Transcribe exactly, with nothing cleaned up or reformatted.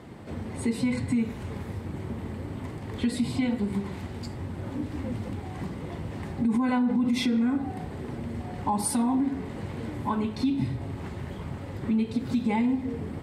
C'est fierté. Je suis fière de vous. Nous voilà au bout du chemin, ensemble, en équipe, une équipe qui gagne,